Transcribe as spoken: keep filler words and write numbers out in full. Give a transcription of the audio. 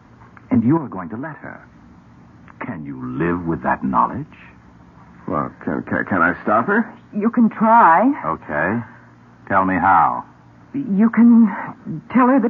And you're going to let her. Can you live with that knowledge? Well, can, can, can I stop her? You can try. Okay. Tell me how. You can tell her the